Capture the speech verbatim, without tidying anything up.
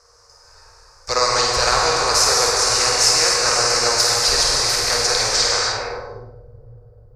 però reiterava la seva exigència de retirar els fitxers modificats en euskera.